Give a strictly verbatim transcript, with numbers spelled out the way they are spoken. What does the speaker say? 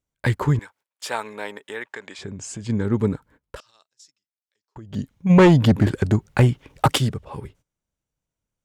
ꯑꯩꯈꯣꯏꯅ ꯆꯥꯡ ꯅꯥꯏꯅ ꯑꯦꯌꯔ ꯀꯟꯗꯤꯁꯟ ꯁꯤꯖꯤꯟꯅꯔꯨꯕꯅ ꯊꯥ ꯑꯁꯤꯒꯤ ꯑꯩꯈꯣꯏꯒꯤ ꯃꯩꯒꯤ ꯕꯤꯜ ꯑꯗꯨ ꯑꯩ ꯑꯀꯤꯕ ꯐꯥꯎꯏ꯫